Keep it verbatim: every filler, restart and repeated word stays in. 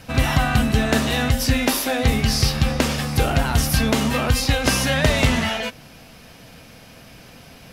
Behind an empty face, don't ask too much to say.